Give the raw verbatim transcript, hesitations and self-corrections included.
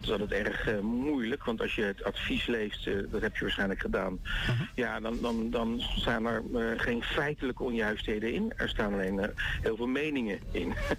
is altijd erg uh, moeilijk, want als je het advies leest, uh, dat heb je waarschijnlijk gedaan, uh-huh. ja, dan, dan, dan staan er uh, geen feitelijke onjuistheden in. Er staan alleen uh, heel veel meningen in.